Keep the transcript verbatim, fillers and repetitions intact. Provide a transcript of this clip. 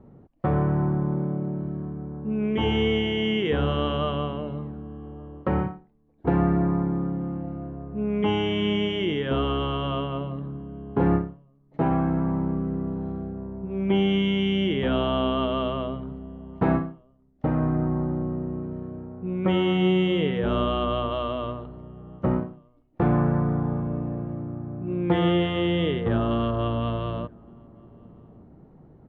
Mia, Mia, Mia, Mia, Mia.